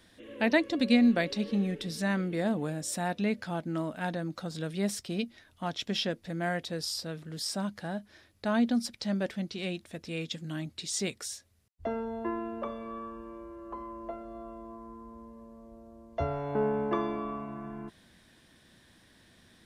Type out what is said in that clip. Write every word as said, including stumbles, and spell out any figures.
I'd like to begin by taking you to Zambia, where sadly Cardinal Adam Kozlowiecki, Archbishop Emeritus of Lusaka, died on September twenty-eighth at the age of ninety-six.